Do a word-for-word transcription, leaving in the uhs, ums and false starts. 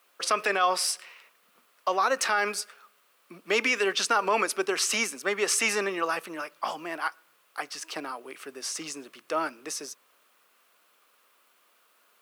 or something else, a lot of times, maybe they're just not moments, but they're seasons. Maybe a season in your life and you're like, oh man, I, I just cannot wait for this season to be done. This is